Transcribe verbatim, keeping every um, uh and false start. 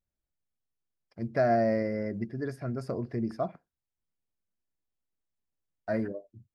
انت بتدرس هندسة قلت لي صح؟ ايوه.